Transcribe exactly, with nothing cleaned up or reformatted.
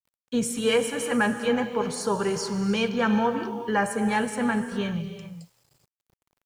Y si ese se mantiene por sobre su media móvil, la señal se mantiene.